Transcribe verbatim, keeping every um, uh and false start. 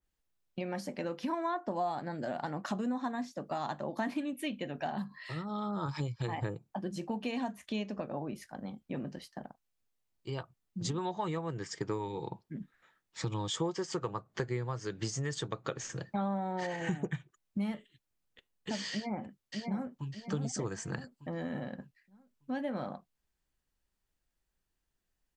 言いましたけど、基本はあとは、なんだろう、あの株の話とか、あとお金についてとか、ああ、はいはいはい。はい、あと自己啓発系とかが多いですかね、読むとしたら。いや、うん、自分も本読むんですけど、うん、その小説とか全く読まずビジネス書ばっかですね。ああ、ね、たね、なん、本当にそうですね。うん。まあでも、